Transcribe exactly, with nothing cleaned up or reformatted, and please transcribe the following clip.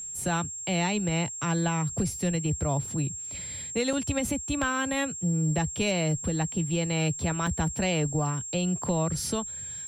è, ahimè, alla questione dei profughi. Nelle ultime settimane, da che quella che viene chiamata tregua è in corso,